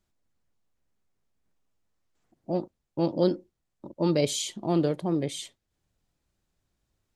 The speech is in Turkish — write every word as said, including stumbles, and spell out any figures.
on, on, on- 15, on dört, on beş.